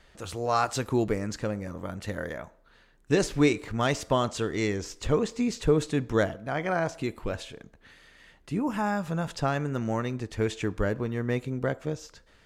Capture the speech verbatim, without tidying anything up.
There's lots of cool bands coming out of Ontario. This week, my sponsor is Toasties Toasted Bread. Now, I got to ask you a question. Do you have enough time in the morning to toast your bread when you're making breakfast?